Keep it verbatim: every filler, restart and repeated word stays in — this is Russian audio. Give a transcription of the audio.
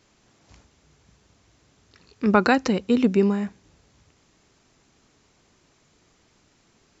богатая и любимая